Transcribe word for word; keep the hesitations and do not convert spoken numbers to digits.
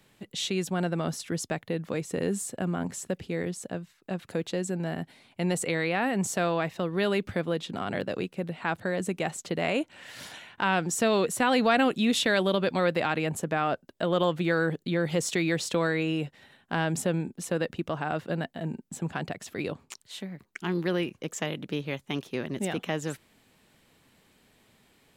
She's one of the most respected voices amongst the peers of, of coaches in the in this area. And so I feel really privileged and honored that we could have her as a guest today. Um, so Sally, why don't you share a little bit more with the audience about a little of your your history, your story, um, some so that people have an, an, some context for you. Sure. I'm really excited to be here. Thank you. And it's yeah. because of